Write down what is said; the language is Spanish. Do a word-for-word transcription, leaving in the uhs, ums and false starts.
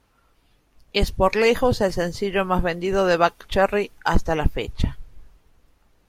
Es por lejos el sencillo más vendido de Buckcherry hasta la fecha.